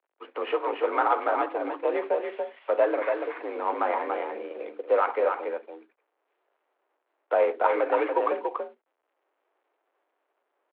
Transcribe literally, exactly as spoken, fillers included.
كنت بشوفهم في الملعب في اماكن مختلفه، فده اللي خلاني ان هم يعني يعني بتلعب كده كده. طيب احمد نبيل كوكا